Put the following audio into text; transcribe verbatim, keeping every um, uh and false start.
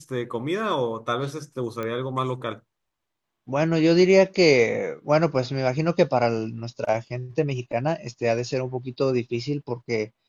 este, comida o tal vez este, usaría algo más local? Bueno, yo diría que, bueno, pues me imagino que para el- nuestra gente mexicana este ha de ser un poquito difícil porque